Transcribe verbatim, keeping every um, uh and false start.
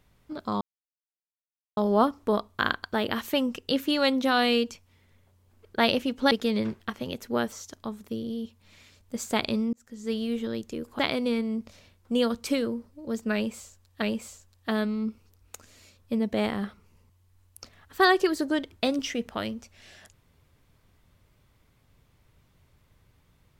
or, or what, but I, like I think if you enjoyed, like if you play the beginning, I think it's worst of the the settings, because they usually do quite. Setting in Nioh two was nice, nice. Um, in the beta, I felt like it was a good entry point.